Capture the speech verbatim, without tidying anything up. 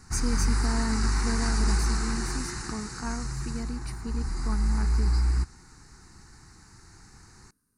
Citada en Flora Brasiliensis por Carl Friedrich Philipp von Martius.